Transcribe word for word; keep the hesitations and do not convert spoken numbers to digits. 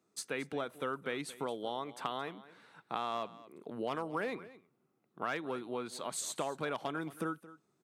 staple at third base for a long time, uh, won a ring, right? Was, was a star, played one hundred thirteen